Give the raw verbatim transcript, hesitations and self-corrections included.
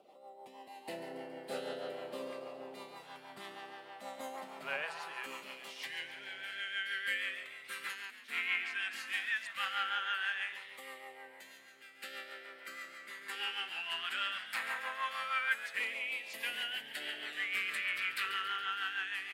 Blessed assurance, Jesus is mine. Oh, what a foretaste of glory divine.